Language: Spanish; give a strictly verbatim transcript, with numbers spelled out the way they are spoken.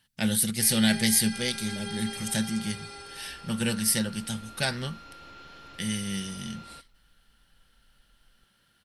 A no ser que sea una P S P, que es la Play portátil, que no creo que sea lo que estás buscando. Eh,